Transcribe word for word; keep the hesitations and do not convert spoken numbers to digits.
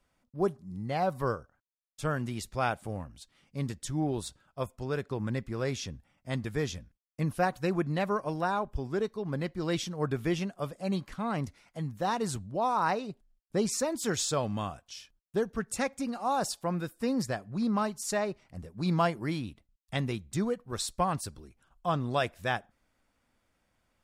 would never turn these platforms into tools of political manipulation and division. In fact, they would never allow political manipulation or division of any kind, and that is why they censor so much. They're protecting us from the things that we might say and that we might read, and they do it responsibly, unlike that